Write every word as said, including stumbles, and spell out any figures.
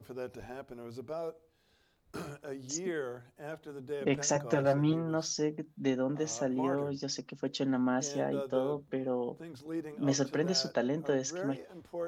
for that to happen. It was about a year after the day of Exacto, Pentecost. Ramin, no sé de dónde salió, yo sé que fue hecho en Amasya y todo, pero me sorprende su talento de esquema